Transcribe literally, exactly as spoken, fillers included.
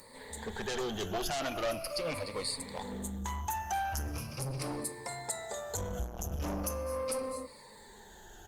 그 그대로 이제 모사하는 그런 특징을 가지고 있습니다.